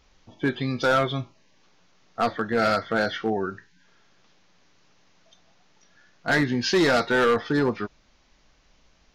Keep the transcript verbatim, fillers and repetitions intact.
fifteen thousand. I forgot I fast forward. As you can see out there, our fields are